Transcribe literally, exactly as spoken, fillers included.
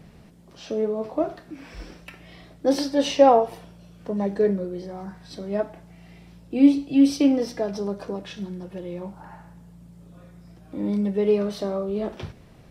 I'll show you real quick. This is the shelf where my good movies are. So, yep. You, you've seen this Godzilla collection in the video. In the video, so, yep.